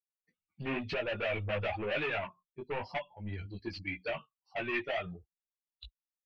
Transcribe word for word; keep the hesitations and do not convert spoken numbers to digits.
li ġala darba daħlu għaliha ikun ħaqhom jieħdu tisbita ħalli jitgħallmu.